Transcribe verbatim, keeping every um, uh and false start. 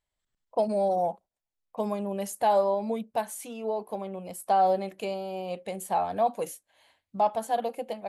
como, como en un estado muy pasivo, como en un estado en el que pensaba, no, pues va a pasar lo que tenga